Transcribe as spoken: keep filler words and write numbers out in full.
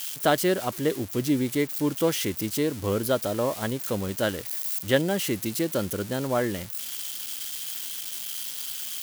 ताचेर आपले उपजिविकेक पुरतो शेतीचेर भर जातालो आनी कमयताले. जेन्ना शेतीचें तंत्रज्ञान वाडलें